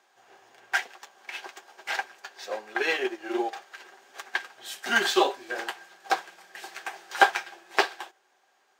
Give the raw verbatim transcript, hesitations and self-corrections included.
Zo'n leren die Rob. Een spuugzat die zijn.